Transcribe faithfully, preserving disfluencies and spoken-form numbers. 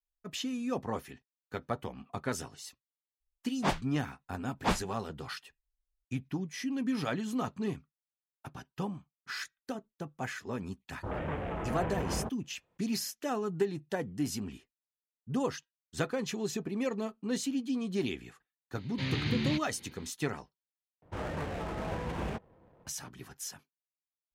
Вообще ее профиль, как потом оказалось. Три дня она призывала дождь. И тучи набежали знатные. А потом что-то пошло не так. И вода из туч перестала долетать до земли. Дождь заканчивался примерно на середине деревьев, как будто кто-то ластиком стирал. Осабливаться.